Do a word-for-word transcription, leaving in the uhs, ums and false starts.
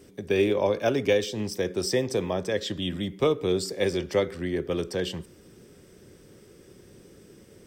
There are allegations that the center might actually be repurposed as a drug rehabilitation